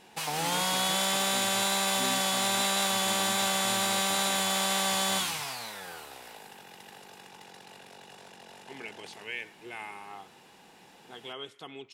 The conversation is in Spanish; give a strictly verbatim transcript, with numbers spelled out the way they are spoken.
Hombre, pues a ver, la, la clave está mucho